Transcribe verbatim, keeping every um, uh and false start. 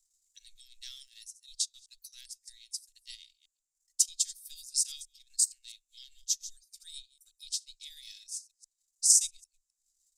and then going down as each of the class periods for the day. The teacher fills this out, giving the student a one, two, or three for each of the areas. SIG